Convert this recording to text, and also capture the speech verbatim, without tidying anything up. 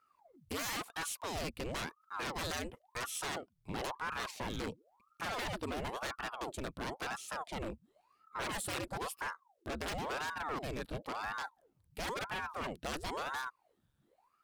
SBI కింద నాగాలాండ్, అస్సాం, మణిపూర్ రాష్ట్రాల్లో ప్రామాణికమైన ప్రకటించిన ప్రాంతాల సంఖ్యను మరోసారి కొలుస్తా ప్రధాని నరేంద్ర మోదీ నేతృత్వంలోన కేంద్ర ప్రభుత్వం తాజాగా